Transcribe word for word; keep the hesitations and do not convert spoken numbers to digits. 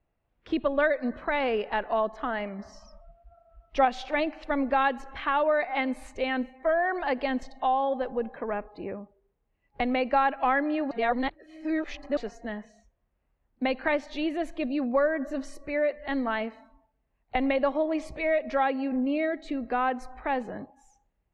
Keep alert and pray at all times. Draw strength from God's power and stand firm against all that would corrupt you. And may God arm you with through righteousness. May Christ Jesus give you words of spirit and life. And may the Holy Spirit draw you near to God's presence